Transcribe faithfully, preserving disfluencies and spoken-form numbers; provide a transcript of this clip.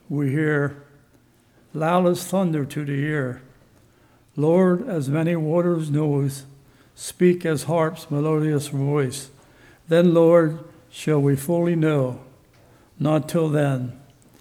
we hear loud as thunder to the ear. Lord, as many waters noise, speak as harp's melodious voice. Then, Lord, shall we fully know, not till then,